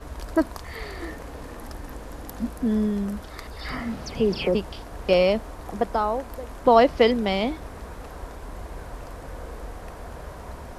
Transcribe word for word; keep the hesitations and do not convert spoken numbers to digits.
हम्म, ठीक है। ठीक है, बताओ। बॉय फिल्म में